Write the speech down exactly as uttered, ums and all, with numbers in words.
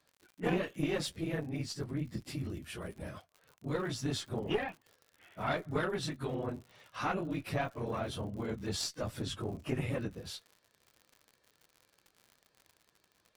E S P N needs to read the tea leaves right now. Where is this going? Yeah. All right, where is it going? How do we capitalize on where this stuff is going? Get ahead of this.